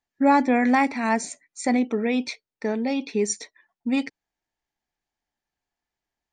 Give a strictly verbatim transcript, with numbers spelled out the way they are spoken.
Rather let us celebrate the latest victory.